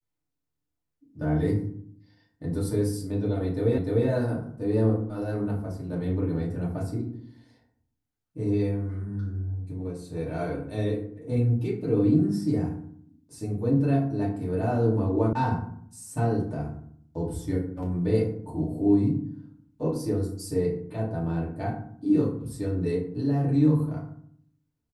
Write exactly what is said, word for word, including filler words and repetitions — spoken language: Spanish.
Dale. Entonces me toca a mí. Te voy a, te voy a, te voy a dar una fácil también porque me diste una fácil. Em, ¿qué puede ser? A ver, eh, ¿en qué provincia se encuentra la quebrada de Humahuaca? A, Salta. Opción B, Jujuy. Opción C, Catamarca. Y opción D, La Rioja.